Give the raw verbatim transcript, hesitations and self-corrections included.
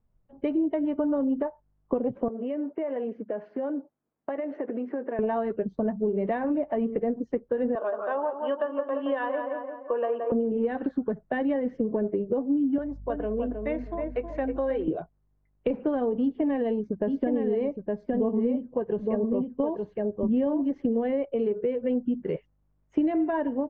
técnicas y económicas correspondientes a la licitación para el servicio de traslado de personas vulnerables a diferentes sectores de Rancagua y otras localidades, con la disponibilidad presupuestaria de cincuenta y dos millones cuatro mil pesos exento de I V A. Esto da origen a la licitación I D dos mil cuatrocientos dos guion diecinueve L P veintitrés. Sin embargo,